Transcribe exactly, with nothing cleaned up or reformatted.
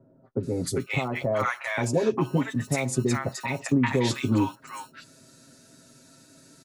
for Game Switch Podcast. I wanted to take some time today to actually go through